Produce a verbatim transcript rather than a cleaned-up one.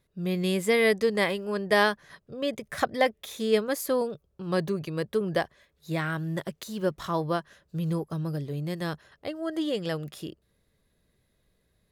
Manager ꯑꯗꯨꯅ ꯑꯩꯉꯣꯟꯗ ꯃꯤꯠ ꯈꯞꯂꯛꯈꯤ ꯑꯃꯁꯨꯡ ꯃꯗꯨꯒꯤ ꯃꯇꯨꯡꯗ ꯌꯥꯝꯅ ꯑꯀꯤꯕ ꯐꯥꯎꯕ ꯃꯤꯅꯣꯛ ꯑꯃꯒ ꯂꯣꯏꯅꯅ ꯑꯩꯉꯣꯟꯗ ꯌꯦꯡꯂꯝꯈꯤ꯫